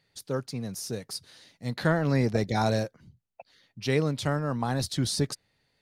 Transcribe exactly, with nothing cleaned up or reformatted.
It's thirteen and six, and currently they got it. Jalen Turner minus two sixty.